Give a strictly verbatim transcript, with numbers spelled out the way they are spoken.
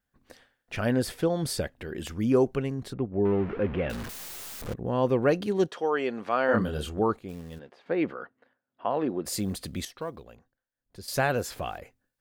China's film sector is reopening to the world again. But while the regulatory environment is working in its favor, Hollywood seems to be struggling to satisfy